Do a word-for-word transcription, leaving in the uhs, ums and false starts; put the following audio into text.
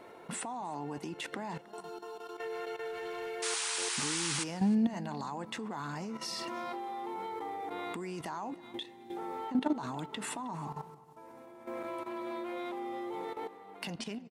fall with each breath. Breathe in and allow it to rise. Breathe out and allow it to fall. Continue.